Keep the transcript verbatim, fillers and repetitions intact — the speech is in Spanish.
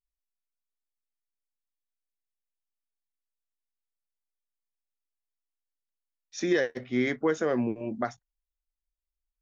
Sí, aquí pues se ve muy, bastante